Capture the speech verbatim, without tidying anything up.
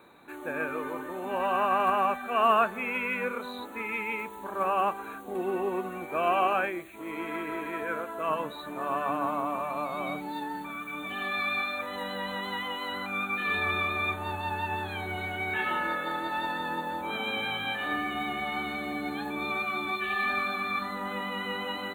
Ruoka hirsti fra ungai hirtauskas.